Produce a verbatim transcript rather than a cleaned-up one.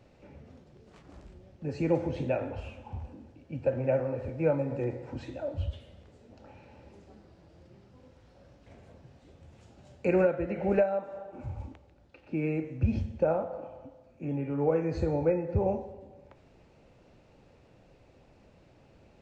decidieron fusilarlos y terminaron efectivamente fusilados. Era una película que, vista en el Uruguay de ese momento,